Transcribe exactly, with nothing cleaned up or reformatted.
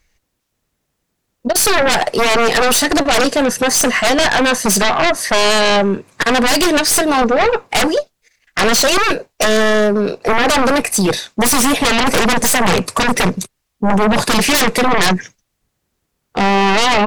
بص هو يعني انا مش هكدب عليك، انا في نفس الحاله، انا في زراعه، فانا بواجه نفس الموضوع قوي. علشان آم، المواد عندنا كتير. بص يا سيدي، احنا عندنا تقريبا تسع مواد كل ترم، بيبقوا مختلفين عن الترم اللي قبله. اه